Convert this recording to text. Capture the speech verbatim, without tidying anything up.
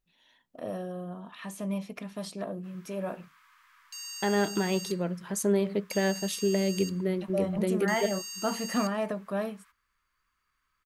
آه، حاسة ان هي فكرة فاشلة اوي. انت ايه رأيك؟ انا معاكي برضو، حاسه ان هي فكره فاشله جدا آه، جدا انت جدا. معايا متفقة معايا، طب كويس.